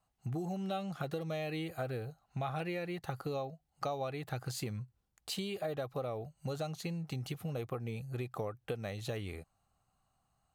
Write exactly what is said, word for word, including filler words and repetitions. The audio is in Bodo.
बुहुमनां, हादोरमायारि आरो माहारियारि थाखोआव गावारि थाखोसिम थि आयदाफोराव मोजांसिन दिन्थिफुंनायफोरनि रिकॉर्ड दोन्नाय जायो।